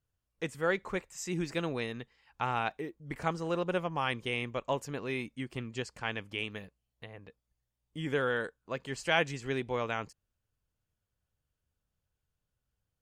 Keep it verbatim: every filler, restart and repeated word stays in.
it's very quick to see who's going to win. Uh, it becomes a little bit of a mind game, but ultimately you can just kind of game it. And either, like, your strategies really boil down to